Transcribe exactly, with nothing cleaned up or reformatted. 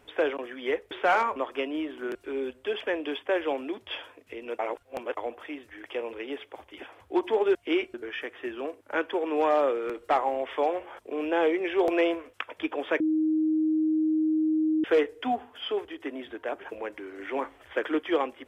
stage en juillet. Ça, on organise euh, deux semaines de stage en août et notre on a la reprise du calendrier sportif. Autour de et euh, chaque saison, un tournoi euh, parents-enfants. On a une journée qui est consacrée. On fait tout sauf du tennis de table au mois de juin. Ça clôture un petit peu